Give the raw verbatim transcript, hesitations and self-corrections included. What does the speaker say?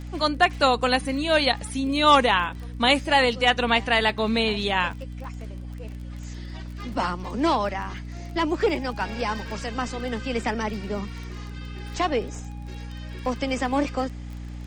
En contacto con la señora, señora, maestra del teatro, maestra de la comedia. ¿Qué clase de mujeres? Vamos, Nora. Las mujeres no cambiamos por ser más o menos fieles al marido. Ya ves, vos tenés amores con...